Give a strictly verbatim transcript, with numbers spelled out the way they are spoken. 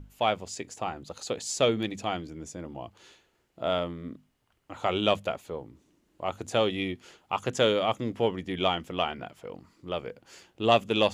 five or six times. Like I saw it so many times in the cinema. Um, like I love that film. I could tell you, I could tell you, I can probably do line for line that film. Love it. Love the lost.